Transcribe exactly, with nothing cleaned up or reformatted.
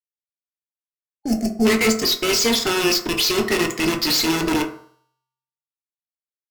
Aquestes peces fan la descripció i caracterització de la